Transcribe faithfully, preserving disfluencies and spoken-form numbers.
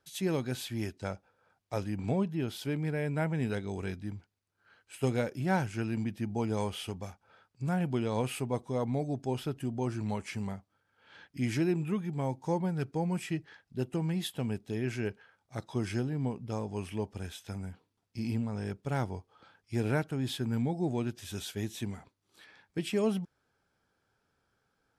cijeloga svijeta, ali moj dio svemira je na meni da ga uredim. Stoga ja želim biti bolja osoba, najbolja osoba koja mogu postati u Božjim očima. I želim drugima oko mene pomoći da tome istome teže ako želimo da ovo zlo prestane. I imala je pravo, jer ratovi se ne mogu voditi sa svecima, već je ozbiljno